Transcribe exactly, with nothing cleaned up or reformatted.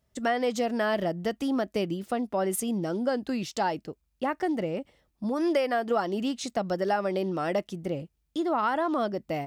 ಮ್ಯಾನೇಜರ್ನ ರದ್ದತಿ ಮತ್ತೆ refund policy ನಂಗಂತೂ ಇಷ್ಟ ಆಯ್ತು, ಯಾಕಂದ್ರೆ ಮುಂದೇನಾದ್ರೂ ಅನಿರೀಕ್ಷಿತ ಬದ್ಲಾವಣೆನ್ ಮಾಡಕ್ಕಿದ್ರೆ ಇದು ಆರಾಮ ಆಗತ್ತೆ.